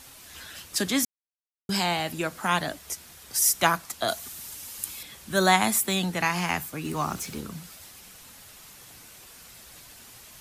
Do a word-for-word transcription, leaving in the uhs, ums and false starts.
So just have your product stocked up. The last thing that I have for you all to do